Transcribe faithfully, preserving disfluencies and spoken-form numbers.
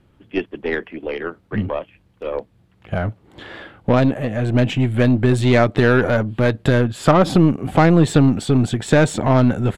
It's just a day or two later, pretty mm-hmm. much. So. Okay. Well, and as mentioned, you've been busy out there, uh, but uh, saw some finally some some success on the